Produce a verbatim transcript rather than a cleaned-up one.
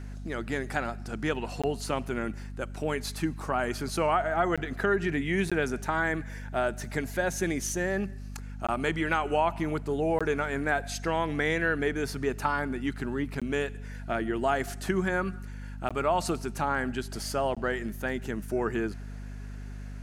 you know, again, kind of to be able to hold something that points to Christ. And so I, I would encourage you to use it as a time uh, to confess any sin. Uh, maybe you're not walking with the Lord in, in that strong manner. Maybe this would be a time that you can recommit uh, your life to him. Uh, but also it's a time just to celebrate and thank him for his